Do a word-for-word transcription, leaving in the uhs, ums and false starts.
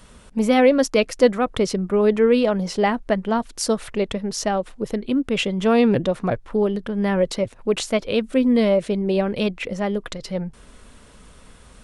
Miserrimus Dexter dropped his embroidery on his lap and laughed softly to himself with an impish enjoyment of my poor little narrative, which set every nerve in me on edge as I looked at him.